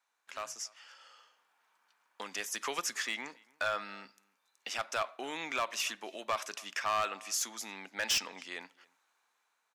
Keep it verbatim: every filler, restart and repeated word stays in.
Classes. Und jetzt die Kurve zu kriegen, ähm, ich habe da unglaublich viel beobachtet, wie Karl und wie Susan mit Menschen umgehen.